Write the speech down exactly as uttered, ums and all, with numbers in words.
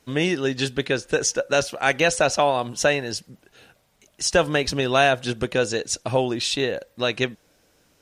immediately just because that's, that's I guess that's all I'm saying is stuff makes me laugh just because it's holy shit. Like, if